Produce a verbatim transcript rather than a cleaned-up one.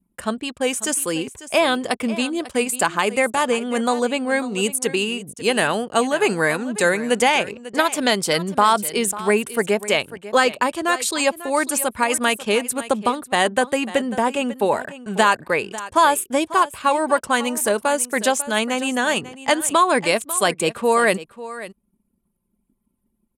comfy place to sleep, and a convenient place to hide their bedding when the living room needs to be, you know, a living room during the day. Not to mention, Bob's is great for gifting. Like, I can actually afford to surprise my kids with the bunk bed that they've been begging for. That great. Plus, they've got power reclining sofas for just nine ninety-nine, and smaller gifts like decor and